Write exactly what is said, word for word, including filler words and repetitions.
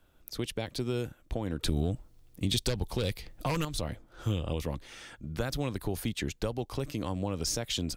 switch back to the pointer tool. You just double click. Oh, no, I'm sorry. I was wrong. That's one of the cool features. Double clicking on one of the sections